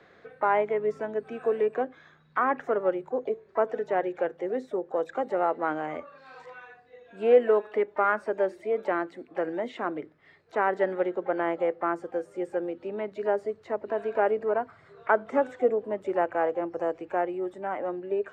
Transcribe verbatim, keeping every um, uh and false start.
पाए गए विसंगति को लेकर आठ फरवरी को एक पत्र जारी करते हुए शो कॉज का जवाब मांगा है। ये लोग थे पाँच सदस्यीय जांच दल में शामिल। चार जनवरी को बनाए गए पाँच सदस्यीय समिति में जिला शिक्षा पदाधिकारी द्वारा अध्यक्ष के रूप में जिला कार्यक्रम पदाधिकारी योजना एवं लेखा